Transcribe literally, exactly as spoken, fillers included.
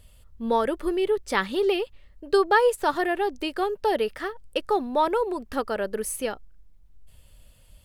ମରୁଭୂମିରୁ ଚାହିଁଲେ, ଦୁବାଇ ସହରର ଦିଗନ୍ତରେଖା ଏକ ମନୋମୁଗ୍ଧକର ଦୃଶ୍ୟ।